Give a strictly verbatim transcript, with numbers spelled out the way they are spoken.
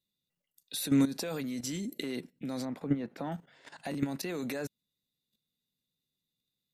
Ce moteur inédit est, dans un premier temps, alimenté au gaz.